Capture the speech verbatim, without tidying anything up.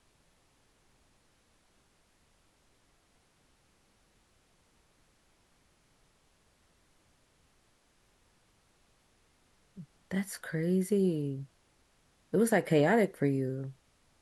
That's crazy. It was like chaotic for you.